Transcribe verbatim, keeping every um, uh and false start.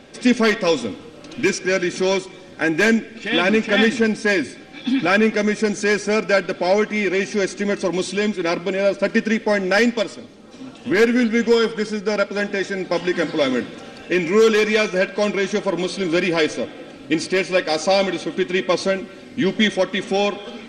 sixty-five thousand. This clearly shows. And then shame, Planning shame. Commission says, Planning Commission says, sir, that the poverty ratio estimates for Muslims in urban areas thirty-three point nine percent. Where will we go if this is the representation in public employment? In rural areas, the head count ratio for Muslims very high, sir. In states like Assam, it is fifty-three percent, U P forty-four,